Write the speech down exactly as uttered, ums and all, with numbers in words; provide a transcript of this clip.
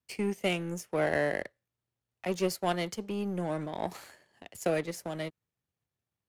two things were I just wanted to be normal. So I just wanted